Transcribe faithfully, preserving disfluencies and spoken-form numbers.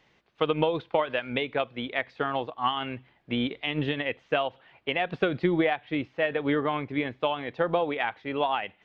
for the most part, that make up the externals on the engine itself. In episode two, we actually said that we were going to be installing the turbo. We actually lied.